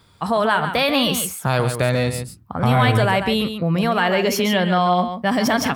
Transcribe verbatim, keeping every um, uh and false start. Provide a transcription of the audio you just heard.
后浪 Dennis， 嗨，我是 Dennis。另外一个来宾，我们又来了一个新人哦，那很想抢